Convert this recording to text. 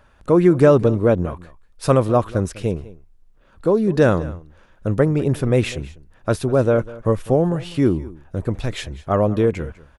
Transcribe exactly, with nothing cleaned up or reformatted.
Go you Gelban Grednach, son of Lochlan's king. Go you down, and bring me information as to whether her former hue and complexion are on Deirdre,